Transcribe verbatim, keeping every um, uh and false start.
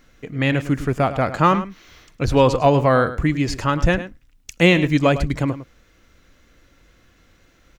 mana food for thought dot com, as well as all of our previous content. And if you'd like to become a